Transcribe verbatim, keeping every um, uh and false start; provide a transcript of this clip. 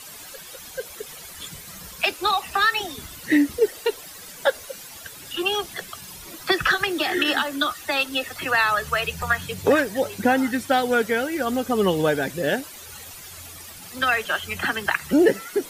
It's not funny. Can you just come and get me? I'm not staying here for two hours waiting for my shift. Wait, what? Can't you just start work early? I'm not coming all the way back there. No, Josh, you're coming back.